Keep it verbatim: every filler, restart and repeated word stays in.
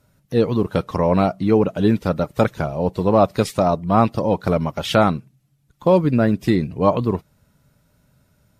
ee cudurka corona iyo warcelinta dhakhtarka oo toddobaad kasta aad maanta oo kala maqashaan. covid nineteen waa cudur